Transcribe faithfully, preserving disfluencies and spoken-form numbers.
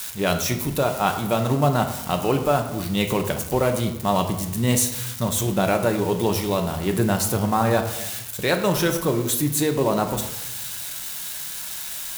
Jan Šikuta a Ivan Rumana a voľba, už niekoľka v poradí, mala byť dnes, no súdna rada ju odložila na jedenásteho mája. Riadnou šéfkou justície bola naposledy